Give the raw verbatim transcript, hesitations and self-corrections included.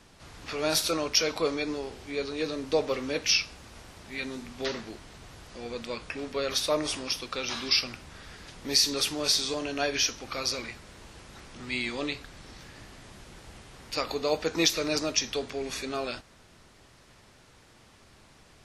Prvenstveno očekujem jednu, jedan, jedan dobar meč, jednu borbu ova dva kluba, jer stvarno smo, što kaže Dušan, mislim da smo ove sezone najviše pokazali mi i oni. Tako da opet ništa ne znači to polufinale.